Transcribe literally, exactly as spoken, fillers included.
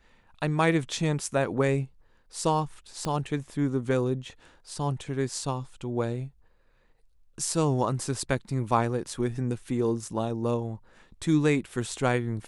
I might have chanced that way, soft, sauntered through the village, sauntered as soft away. So unsuspecting violets within the fields lie low, too late for striving